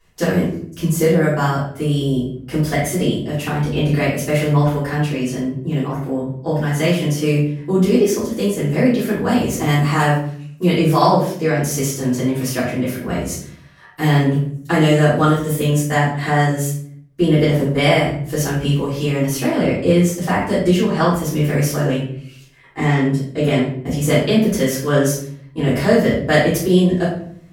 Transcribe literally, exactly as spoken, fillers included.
don't consider about the complexity of trying to integrate, especially multiple countries and, you know, multiple organizations who will do these sorts of things in very different ways and have, you know, evolved their own systems and infrastructure in different ways. And I know that one of the things that has been a bit of a bear for some people here in Australia is the fact that digital health has moved very slowly. And again, as you said, impetus was, you know, COVID, but it's been a